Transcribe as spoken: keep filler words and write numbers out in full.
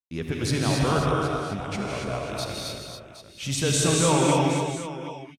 If it was in Alberta, I'm not sure about that. She says, so no.